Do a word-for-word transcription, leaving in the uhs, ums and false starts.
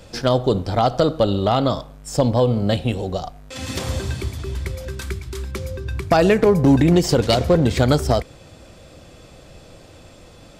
घोषणाओं को धरातल पर लाना संभव नहीं होगा। पायलट और डूडी ने सरकार पर निशाना साध